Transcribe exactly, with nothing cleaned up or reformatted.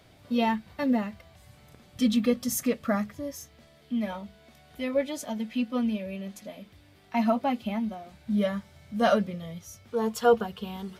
Yeah, I'm back. Did you get to skip practice? No. There were just other people in the arena today. I hope I can, though. Yeah, that would be nice. Let's hope I can.